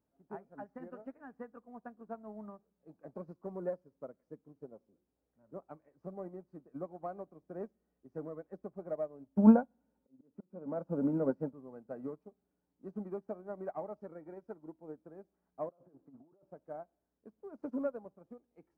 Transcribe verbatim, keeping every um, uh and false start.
Ay, al centro, chequen al centro cómo están cruzando unos. Entonces, ¿cómo le haces para que se crucen así? ¿No? Son movimientos, luego van otros tres y se mueven. Esto fue grabado en Tula, el dieciocho de marzo de mil novecientos noventa y ocho, y es un video extraordinario. Mira, ahora se regresa el grupo de tres, ahora se figuras acá. Esto, esta es una demostración extraordinaria.